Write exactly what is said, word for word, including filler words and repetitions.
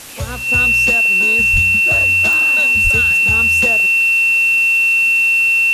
Five times seven is thirty-five. Six times seven.